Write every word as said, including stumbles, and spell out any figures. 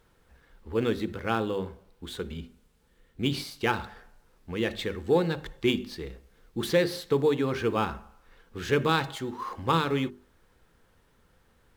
Воно зібрало у собі. Мій стяг, моя червона птице, усе з тобою ожива. Вже бачу хмарою